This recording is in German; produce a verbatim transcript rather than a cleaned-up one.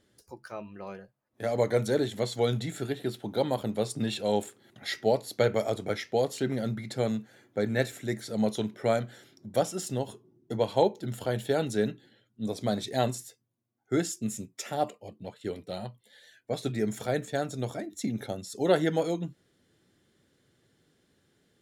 Programm, Leute. Ja, aber ganz ehrlich, was wollen die für richtiges Programm machen, was nicht auf Sports, bei, bei- also bei Sportstreaming-Anbietern, bei Netflix, Amazon Prime, was ist noch überhaupt im freien Fernsehen, und das meine ich ernst, höchstens ein Tatort noch hier und da, was du dir im freien Fernsehen noch reinziehen kannst? Oder hier mal irgend,